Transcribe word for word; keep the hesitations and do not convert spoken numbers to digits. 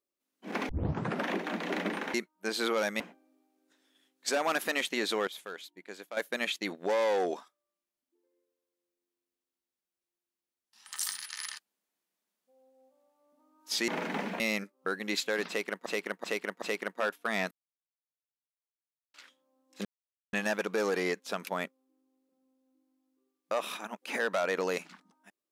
This is what I mean. Because I want to finish the Azores first. Because if I finish the... Whoa! See, and Burgundy started taking apart, taking apart, taking apart, taking apart France. It's an inevitability at some point. Ugh, I don't care about Italy.